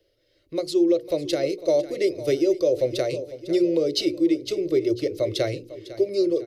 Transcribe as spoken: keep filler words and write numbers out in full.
Mặc dù luật phòng cháy có quy định về yêu cầu phòng cháy, nhưng mới chỉ quy định chung về điều kiện phòng cháy, cũng như nội